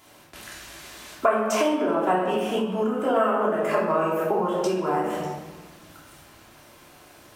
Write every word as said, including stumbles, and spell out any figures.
Mae'n teimlo fel bydd hi'n bwrw glaw yn y cymoedd o'r diwedd.